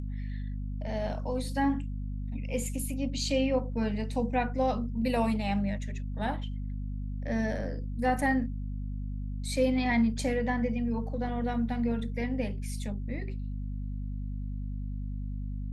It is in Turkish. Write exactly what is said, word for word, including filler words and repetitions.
Ee, o yüzden eskisi gibi bir şey yok böyle. Toprakla bile oynayamıyor çocuklar. Ee, zaten şeyini yani çevreden dediğim gibi okuldan oradan buradan gördüklerinin de etkisi çok büyük.